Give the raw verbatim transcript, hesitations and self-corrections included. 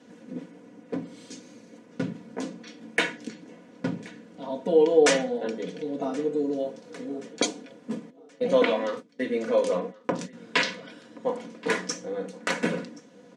然后堕落，我打这个堕落，可恶。先扣装啊，这瓶扣装。哇，等等。